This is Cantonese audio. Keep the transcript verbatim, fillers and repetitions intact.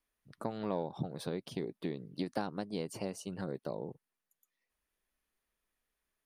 公路洪水橋段要搭乜嘢車先去到